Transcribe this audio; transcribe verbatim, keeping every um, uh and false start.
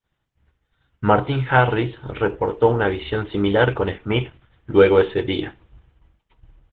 Martin Harris reportó una visión similar con Smith luego ese día.